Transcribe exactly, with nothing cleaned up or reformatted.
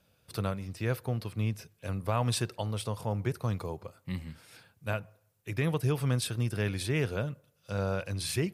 of er nou een E T F komt of niet. En waarom is dit anders dan gewoon Bitcoin kopen? Mm-hmm. Nou, ik denk wat heel veel mensen zich niet realiseren, uh, en zeker